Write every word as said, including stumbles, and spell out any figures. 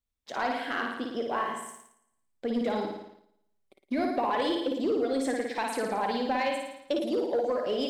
I have to eat less, but you don't. Your body, if you really start to trust your body, you guys, if you overate